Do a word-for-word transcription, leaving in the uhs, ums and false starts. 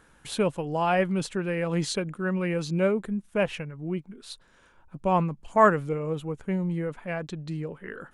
"Yourself alive, Mister Dale," he said grimly, "is no confession of weakness upon the part of those with whom you have had to deal here.